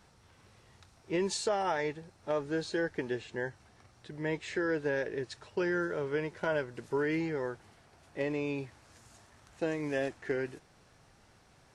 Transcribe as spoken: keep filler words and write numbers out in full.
inside of this air conditioner to make sure that it's clear of any kind of debris or anything that could